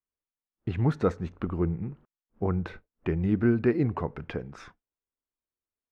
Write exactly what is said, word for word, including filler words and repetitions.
Ich muss das nicht begründen, und der Nebel der Inkompetenz.